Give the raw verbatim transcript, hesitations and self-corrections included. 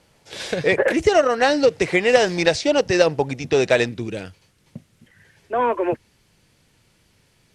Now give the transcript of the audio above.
Eh, ¿Cristiano Ronaldo te genera admiración o te da un poquitito de calentura? No, como